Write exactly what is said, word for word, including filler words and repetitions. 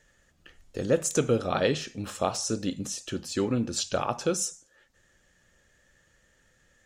Der letzte Bereich umfasste die Institutionen des Staates.